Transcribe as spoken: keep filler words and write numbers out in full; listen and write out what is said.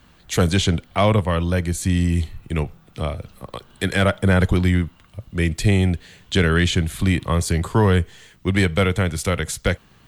transitioned out of our legacy, you know, uh, inadequately maintained generation fleet on Saint Croix would be a better time to start expect